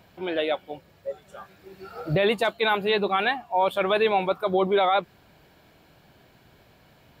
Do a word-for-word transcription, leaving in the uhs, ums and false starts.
मिल जाएगी आपको। दिल्ली चाप के नाम से ये दुकान है और शरबत-ए-मोहब्बत का बोर्ड भी लगा है।